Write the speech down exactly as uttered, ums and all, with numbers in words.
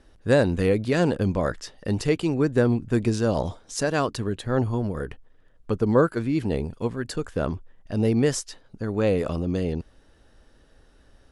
Then they again embarked, and taking with them the gazelle, set out to return homeward. But the murk of evening overtook them, and they missed their way on the main.